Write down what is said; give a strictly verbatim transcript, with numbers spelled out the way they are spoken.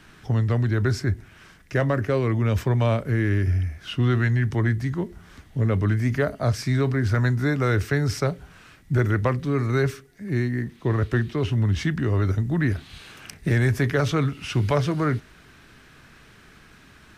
comentado muchas veces, que ha marcado de alguna forma eh, su devenir político o en la política, ha sido precisamente la defensa del reparto del R E F eh, con respecto a su municipio, a Betancuria. En este caso, el, su paso por el